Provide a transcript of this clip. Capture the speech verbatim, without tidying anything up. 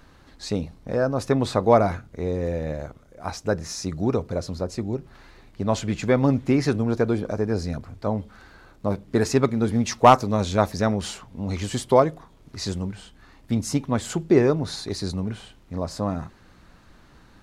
Sim, é, nós temos agora é, a Cidade Segura, a Operação Cidade Segura, e nosso objetivo é manter esses números até, dois, até dezembro. Então, nós, perceba que em dois mil e vinte e quatro nós já fizemos um registro histórico, esses números. Em vinte e cinco nós superamos esses números em relação a